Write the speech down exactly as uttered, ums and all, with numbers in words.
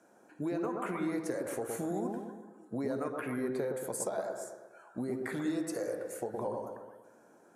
We are not created for food. We are not created for sex. We are created for God.